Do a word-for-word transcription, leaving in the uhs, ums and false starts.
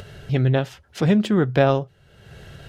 him enough for him to rebel.